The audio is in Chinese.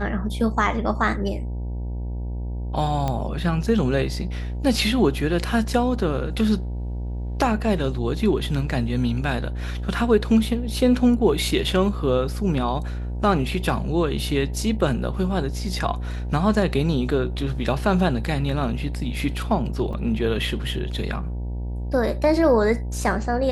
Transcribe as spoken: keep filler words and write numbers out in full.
然后去画这个画面。哦，像这种类型，那其实我觉得他教的就是大概的逻辑我是能感觉明白的，就他会通先先通过写生和素描让你去掌握一些基本的绘画的技巧，然后再给你一个就是比较泛泛的概念，让你去自己去创作，你觉得是不是这样？对，但是我的想象力